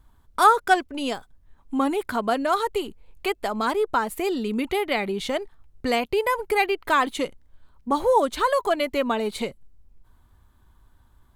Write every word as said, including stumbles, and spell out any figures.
અકલ્પનીય! મને ખબર નહોતી કે તમારી પાસે limited addition platinum credit card છે. બહુ ઓછા લોકોને તે મળે છે.